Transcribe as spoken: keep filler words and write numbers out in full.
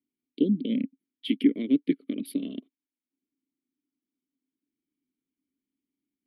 どんどん時給上がっていくからさ。